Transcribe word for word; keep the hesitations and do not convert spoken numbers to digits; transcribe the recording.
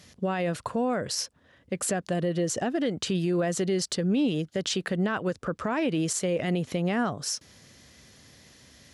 Why, of course, except that it is evident to you as it is to me that she could not with propriety say anything else.